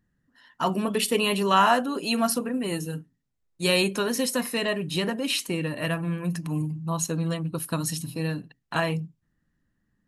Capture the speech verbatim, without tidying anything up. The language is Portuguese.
alguma besteirinha de lado e uma sobremesa. E aí toda sexta-feira era o dia da besteira. Era muito bom. Nossa, eu me lembro que eu ficava sexta-feira. Ai.